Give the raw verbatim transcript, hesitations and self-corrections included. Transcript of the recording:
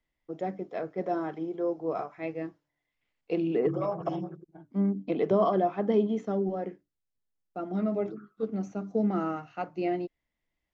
وجاكيت أو كده عليه لوجو أو حاجة. الإضاءة مم. الإضاءة لو حد هيجي يصور، فمهم برضو انتوا تنسقوا مع حد يعني